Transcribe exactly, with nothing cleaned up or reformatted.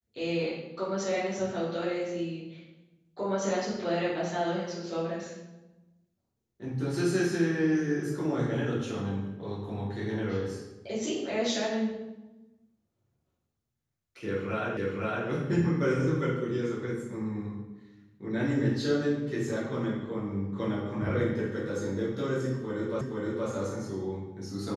eh, cómo serán esos autores y cómo serán sus poderes basados en sus obras. Entonces ese es como de género shonen, o como qué género es. Eh, sí, es shonen. Qué raro, qué raro. Me parece súper curioso, pues, un, un anime shonen que sea con, con, con, con una reinterpretación de autores y poderes, bas- poderes basados en su, en sus